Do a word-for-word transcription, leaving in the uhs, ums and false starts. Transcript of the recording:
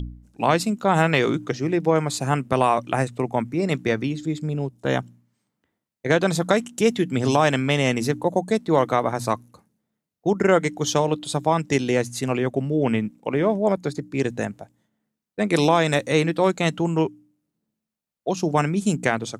laisinkaan. Hän ei ole ykkösylivoimassa. Hän pelaa lähestulkoon pienimpiä viisi viisi minuutteja. Ja käytännössä kaikki ketjut, mihin Laine menee, niin se koko ketju alkaa vähän sakkaa. Kudröökin, kun se on ollut tuossa Vantilli ja sitten siinä oli joku muu, niin oli jo huomattavasti piirteempää. Jotenkin Laine ei nyt oikein tunnu osuvan mihinkään tuossa